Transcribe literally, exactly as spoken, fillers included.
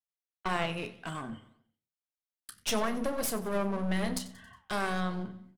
I um, joined the whistleblower movement. Um,